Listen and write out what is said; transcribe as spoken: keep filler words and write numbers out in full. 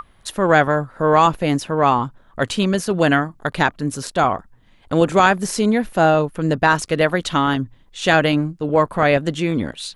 Forever, hurrah fans, hurrah. Our team is a winner, our captain's a star. And we'll drive the senior foe from the basket every time, shouting the war cry of the juniors.